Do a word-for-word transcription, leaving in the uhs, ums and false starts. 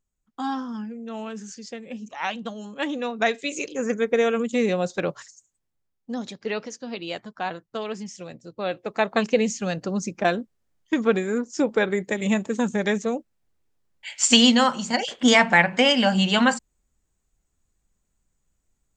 Ay, no, eso sí sería. Ay, no, ay, no, está difícil. Yo siempre quería hablar muchos idiomas, pero no, yo creo que escogería tocar todos los instrumentos, poder tocar cualquier instrumento musical. Me parece súper inteligente hacer eso. Sí, no, y sabes que aparte los idiomas